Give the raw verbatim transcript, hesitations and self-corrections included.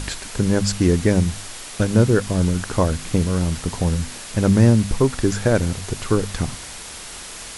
to the Nevsky again. Another armored car came around the corner, and a man poked his head out of the turret top.